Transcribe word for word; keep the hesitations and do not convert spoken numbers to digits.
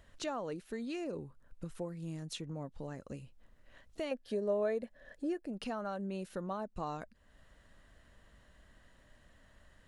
"Jolly for you," before he answered more politely. "Thank you, Lloyd. You can count on me for my part."